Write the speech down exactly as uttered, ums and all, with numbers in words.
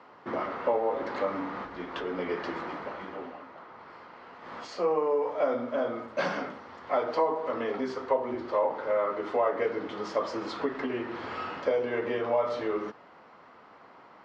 or it can lead to a negative feedback. You don't want that. So, and, and I talk, I mean, this is a public talk. Uh, before I get into the substance, quickly tell you again what you